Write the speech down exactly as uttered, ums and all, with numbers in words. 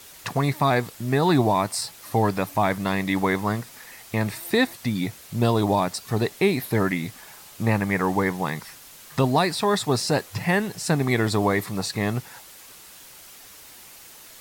twenty-five milliwatts for the five ninety wavelength, and fifty milliwatts for the eight thirty nanometer wavelength. The light source was set ten centimeters away from the skin,